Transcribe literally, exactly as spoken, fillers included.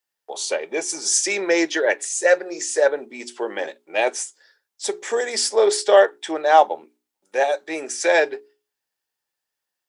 we'll say. This is a C major at seventy-seven beats per minute. And that's it's a pretty slow start to an album. That being said,